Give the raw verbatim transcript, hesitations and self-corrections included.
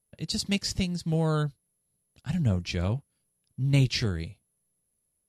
it just makes things more, I don't know, Joe, nature-y.